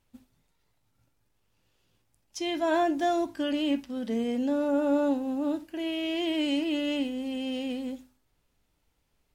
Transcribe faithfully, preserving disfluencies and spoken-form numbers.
जेव्हा दौकडी पुरे नकळी